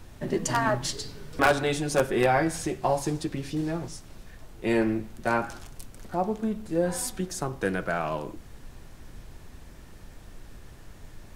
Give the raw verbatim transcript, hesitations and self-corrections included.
detached. Imaginations of A I se- all seem to be females. And that probably does speak something about